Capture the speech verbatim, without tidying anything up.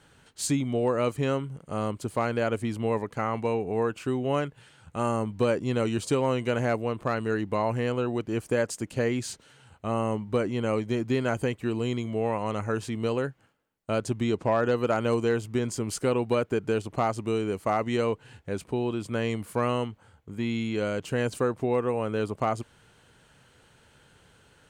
see more of him um, to find out if he's more of a combo or a true one. Um, but, you know, you're still only going to have one primary ball handler with if that's the case. Um, but, you know, th- then I think you're leaning more on a Hersey Miller uh, to be a part of it. I know there's been some scuttlebutt that there's a possibility that Fabio has pulled his name from the uh, transfer portal, and there's a possibility